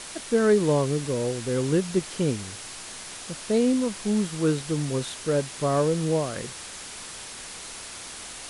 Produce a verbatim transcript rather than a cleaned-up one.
Not very long ago there lived a king, the fame of whose wisdom was spread far and wide.